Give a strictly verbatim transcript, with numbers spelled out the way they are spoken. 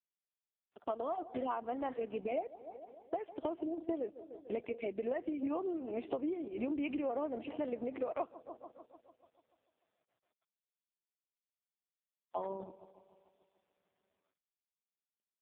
خلاص كده عملنا الواجبات بس خلاص اليوم خلص. لكن دلوقتي اليوم مش طبيعي، اليوم بيجري ورانا مش احنا اللي بنجري وراه. اه